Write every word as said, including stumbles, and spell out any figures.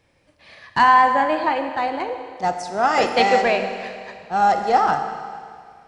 Uh, Zaliha in Thailand? That's right. Let's take and, a break. Uh, yeah.